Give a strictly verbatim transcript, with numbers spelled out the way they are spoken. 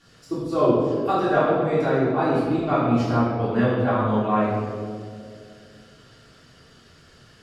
vstupcov, a teda odmietajú aj ich prípadný štart pod neutrálnou vlajkou.